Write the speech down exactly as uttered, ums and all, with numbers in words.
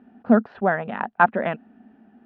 Clerk swearing at after an